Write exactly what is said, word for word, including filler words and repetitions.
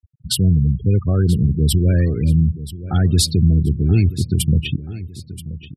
swung in the political argument when it goes away, and I just am of the belief that there's much